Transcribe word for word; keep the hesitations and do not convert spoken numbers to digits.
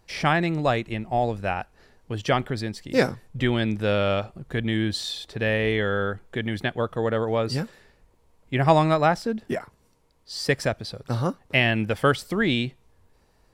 shining light in all of that was John Krasinski yeah. doing the Good News Today or Good News Network or whatever it was. Yeah. You know how long that lasted? Yeah. Six episodes. Uh-huh. And the first three,